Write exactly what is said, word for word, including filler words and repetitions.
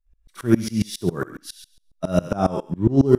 crazy stories about rulers